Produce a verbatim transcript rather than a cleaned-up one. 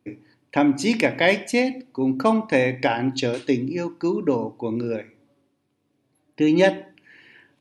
Thậm chí cả cái chết cũng không thể cản trở tình yêu cứu độ của người. Thứ nhất,